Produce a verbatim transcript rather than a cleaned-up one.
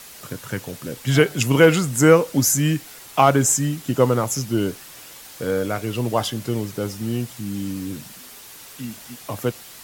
Très, très complet. Puis je, je voudrais juste dire aussi Odyssey, qui est comme un artiste de euh, la région de Washington aux États-Unis, qui, il, il, en fait,